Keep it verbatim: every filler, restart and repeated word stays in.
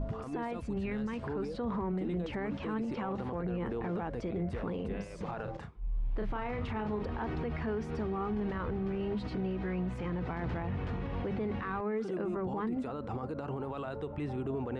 Sides near my coastal home in Ventura County, California, erupted in flames. The fire traveled up the coast along the mountain range to neighboring Santa Barbara. Within hours, over one